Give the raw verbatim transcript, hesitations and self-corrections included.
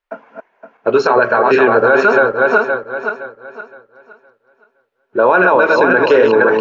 ادوس على تعديل المدرسه. لو انا في نفس المكان